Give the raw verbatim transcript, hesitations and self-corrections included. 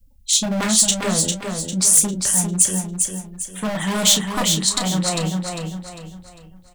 She must go and seek Pansy. From her she couldn't turn away.